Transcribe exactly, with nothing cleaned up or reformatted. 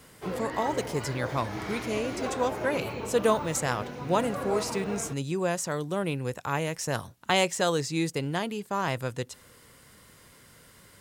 For all the kids in your home, pre-K to twelfth grade. So don't miss out. One in four students in the U S are learning with I X L. I X L is used in ninety-five of the... T-